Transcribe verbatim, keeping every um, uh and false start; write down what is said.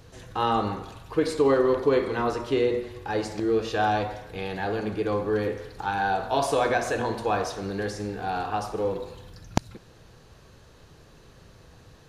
Um, quick story real quick, when I was a kid, I used to be real shy, and I learned to get over it. Uh, also, I got sent home twice from the nursing uh, hospital.